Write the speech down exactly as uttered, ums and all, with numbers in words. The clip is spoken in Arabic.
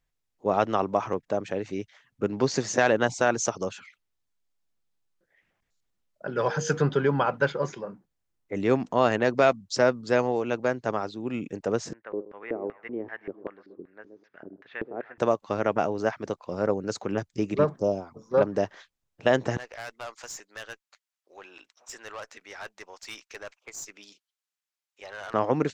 وقعدنا على البحر وبتاع مش عارف ايه. بنبص في الساعه لقيناها الساعه لسه حداشر. اللي هو حسيت انتوا اليوم ما عداش اصلا. اليوم اه هناك بقى بسبب زي ما بقول لك بقى، انت معزول، انت بس انت والطبيعه والدنيا هاديه خالص، والناس بقى انت شايف، عارف انت بقى القاهره بقى وزحمه القاهره والناس كلها بتجري بالظبط. بتاع والكلام بالظبط. ده. لا انت هناك قاعد بقى مفسد دماغك، وتحس ان الوقت بيعدي بطيء كده بتحس بيه. يعني انا عمري